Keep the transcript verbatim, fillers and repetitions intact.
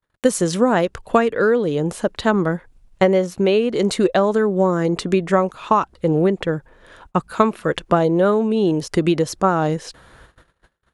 This is ripe quite early in September, and is made into elder wine to be drunk hot in winter, a comfort by no means to be despised.